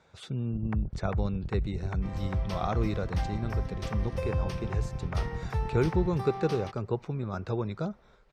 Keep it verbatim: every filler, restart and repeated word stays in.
순자본 대비한 이 뭐 알오이라든지 이런 것들이 좀 높게 나오긴 했었지만 결국은 그때도 약간 거품이 많다 보니까